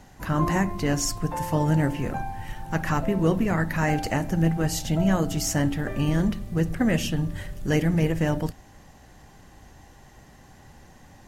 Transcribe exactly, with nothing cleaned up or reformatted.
compact disc with the full interview. A copy will be archived at the Midwest Genealogy Center and, with permission, later made available.